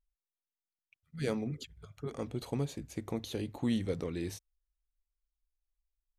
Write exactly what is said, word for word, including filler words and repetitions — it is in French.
Il y a un moment qui me fait un peu, un peu trauma, c'est c'est quand Kirikou il va dans les...